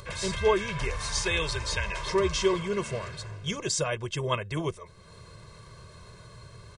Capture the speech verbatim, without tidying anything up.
Employee gifts, sales incentives, trade show uniforms. You decide what you want to do with them.